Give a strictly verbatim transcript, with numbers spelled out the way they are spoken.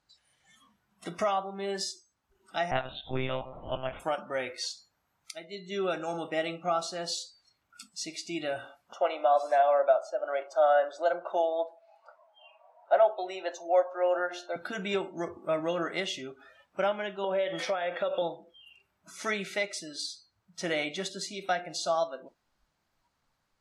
The problem is, I have a squeal on my front brakes. I did do a normal bedding process, sixty to twenty miles an hour, about seven or eight times. Let them cold. I don't believe it's warped rotors. There could be a, a rotor issue, but I'm going to go ahead and try a couple free fixes today just to see if I can solve it.